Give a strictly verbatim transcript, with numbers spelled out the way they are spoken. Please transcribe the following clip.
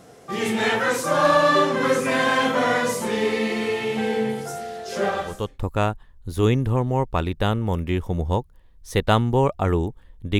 থকা জৈন ধৰ্মৰ পালিতান মন্দিৰসমূহক শ্বেতাম্বৰ আৰু